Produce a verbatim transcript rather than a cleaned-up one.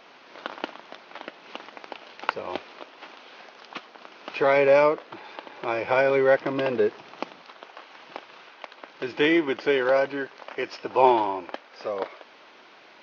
So try it out. I highly recommend it. As Dave would say, Roger, it's the bomb. So